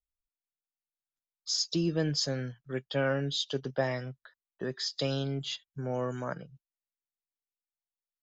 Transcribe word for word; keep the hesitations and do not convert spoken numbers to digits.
Stevenson returns to the bank to exchange more money.